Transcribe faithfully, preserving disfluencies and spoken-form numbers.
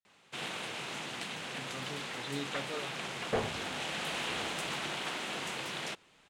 Entonces, pues sí, está todo.